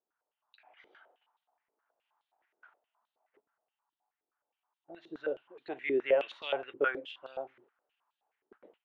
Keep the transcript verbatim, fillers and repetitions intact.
This is a, a good view of the outside of the boat. Um,